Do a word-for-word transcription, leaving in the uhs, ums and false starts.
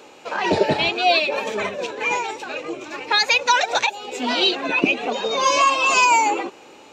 Nè nè. Con sẽ tối tuổi chị.